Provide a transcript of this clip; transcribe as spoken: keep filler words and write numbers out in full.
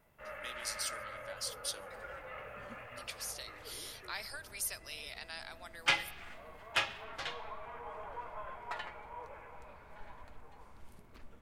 maybe isn't serving you best. So interesting. I heard recently, and I, I wonder what.